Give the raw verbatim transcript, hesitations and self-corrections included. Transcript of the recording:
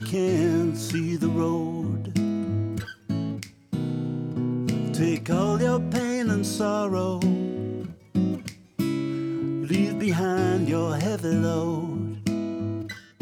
Can't see the road. Take all your pain and sorrow, leave behind your heavy load.